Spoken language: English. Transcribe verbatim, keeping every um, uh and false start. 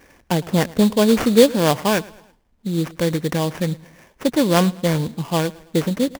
I can't think why he should give her a harp, mused Bertie Godolphin. Such a rum thing, a harp, isn't it?